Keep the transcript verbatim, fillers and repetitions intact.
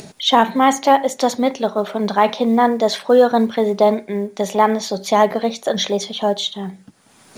Schafmeister ist das mittlere von drei Kindern des früheren Präsidenten des Landessozialgerichts in Schleswig-Holstein.